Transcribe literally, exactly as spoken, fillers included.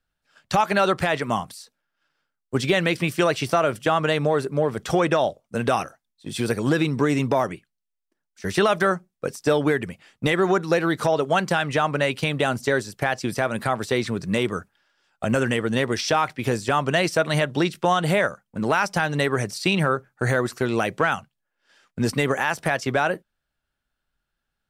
talking to other pageant moms, which again makes me feel like she thought of JonBenét more as more of a toy doll than a daughter. So she was like a living, breathing Barbie. I'm sure she loved her, but still weird to me. Neighborwood later recalled at one time JonBenét came downstairs as Patsy was having a conversation with a neighbor, another neighbor. The neighbor was shocked because JonBenét suddenly had bleached blonde hair. When the last time the neighbor had seen her, her hair was clearly light brown. When this neighbor asked Patsy about it,